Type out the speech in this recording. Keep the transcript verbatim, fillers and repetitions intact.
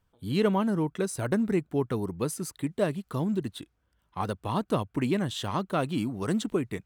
ஈரமான ரோட்டுல sudden brake போட்ட ஒரு பஸ் ஸ்கிட் ஆகி கவுந்திடுச்சு, அத பாத்து அப்படியே நான் ஷாக் ஆகி உறைஞ்சு போயிட்டேன்.